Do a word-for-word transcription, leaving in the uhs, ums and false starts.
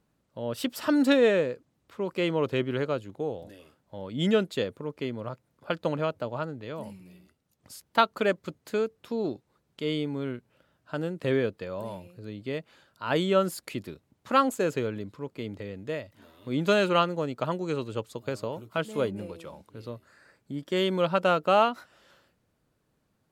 어, 십삼 세 프로게이머로 데뷔를 해가지고 네. 어, 이 년째 프로게이머로 하, 활동을 해왔다고 하는데요. 네. 스타크래프트 투 게임을 하는 대회였대요. 네. 그래서 이게 아이언 스퀴드 프랑스에서 열린 프로게임 대회인데 네. 뭐 인터넷으로 하는 거니까 한국에서도 접속해서 아, 할 수가 네, 있는 네. 거죠. 그래서 이 게임을 하다가